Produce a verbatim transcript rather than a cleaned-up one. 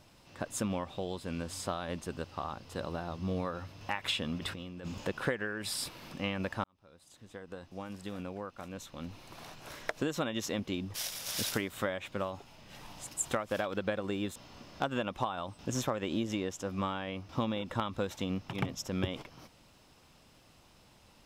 cut some more holes in the sides of the pot to allow more action between the, the critters and the compost, because they're the ones doing the work on this one. So this one I just emptied. It's pretty fresh, but I'll start that out with a bed of leaves. Other than a pile, this is probably the easiest of my homemade composting units to make.